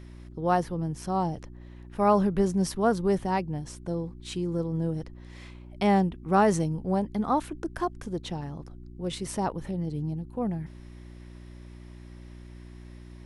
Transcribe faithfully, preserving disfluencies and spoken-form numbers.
The wise woman saw it, for all her business was with Agnes, though she little knew it, and, rising, went and offered the cup to the child, where she sat with her knitting in a corner.